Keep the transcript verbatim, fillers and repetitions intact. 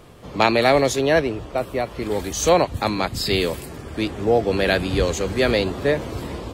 Ma me l'avevano segnalato in tanti altri luoghi. Sono a Mazzeo, qui luogo meraviglioso ovviamente,